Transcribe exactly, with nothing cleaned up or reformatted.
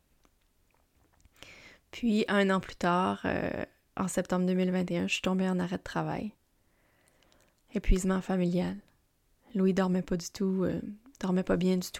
Puis, un an plus tard, euh, en septembre deux mille vingt et un, je suis tombée en arrêt de travail. Épuisement familial. Louis dormait pas du tout, euh, dormait pas bien du tout.